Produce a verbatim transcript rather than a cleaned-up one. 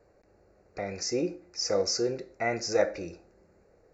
Pansy Selsun and Zappy